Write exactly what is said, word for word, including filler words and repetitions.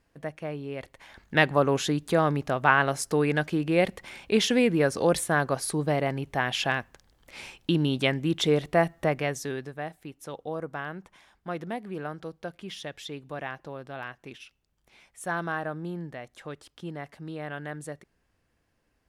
érdekeiért, megvalósítja, amit a választóinak ígért, és védi az országa szuverenitását. Imígyen dicsérte, tegeződve Fico Orbánt, majd megvillantotta kisebbségbarát oldalát is. Számára mindegy, hogy kinek milyen a nemzeti